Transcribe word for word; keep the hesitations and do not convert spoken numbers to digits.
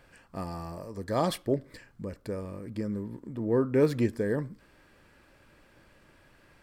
uh, the gospel. But uh, again, the, the word does get there.